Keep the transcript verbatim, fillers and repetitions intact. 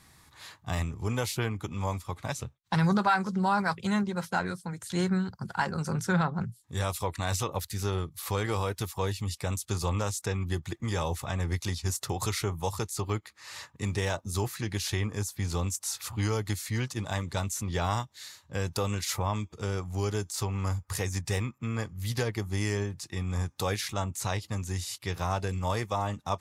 Einen wunderschönen guten Morgen, Frau Kneißl. Einen wunderbaren guten Morgen auch Ihnen, lieber Flavio von Wixleben und all unseren Zuhörern. Ja, Frau Kneißl, auf diese Folge heute freue ich mich ganz besonders, denn wir blicken ja auf eine wirklich historische Woche zurück, in der so viel geschehen ist wie sonst früher gefühlt in einem ganzen Jahr. Äh, Donald Trump äh, wurde zum Präsidenten wiedergewählt. In Deutschland zeichnen sich gerade Neuwahlen ab.